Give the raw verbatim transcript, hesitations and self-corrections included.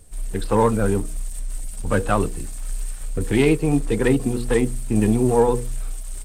extraordinary vitality. We're creating a great new state in the new world